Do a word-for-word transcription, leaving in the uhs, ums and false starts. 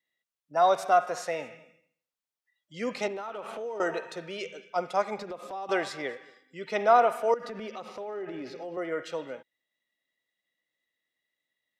Now it's not the same. You cannot afford to be, I'm talking to the fathers here, you cannot afford to be authorities over your children.